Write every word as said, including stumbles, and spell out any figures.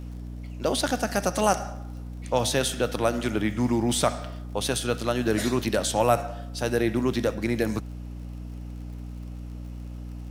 Tidak usah kata-kata telat. Oh saya sudah terlanjur dari dulu rusak. Oh saya sudah terlanjur dari dulu tidak sholat. Saya dari dulu tidak begini dan begini.